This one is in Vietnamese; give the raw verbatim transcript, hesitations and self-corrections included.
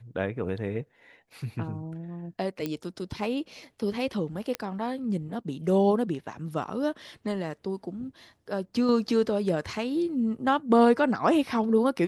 đấy kiểu như thế. Ờ. Ê, tại vì tôi tôi thấy tôi thấy thường mấy cái con đó nhìn nó bị đô, nó bị vạm vỡ á, nên là tôi cũng ờ, chưa chưa tôi bao giờ thấy nó bơi có nổi hay không luôn á, kiểu